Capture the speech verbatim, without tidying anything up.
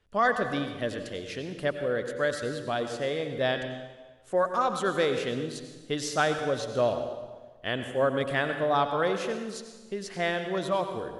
Part of the hesitation Kepler expresses by saying that for observations, his sight was dull, and for mechanical operations, his hand was awkward.